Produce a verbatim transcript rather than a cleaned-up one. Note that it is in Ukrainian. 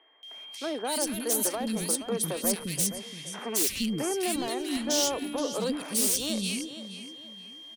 Ну і зараз цим девайсом користується весь світ. Тим не менш, в Росії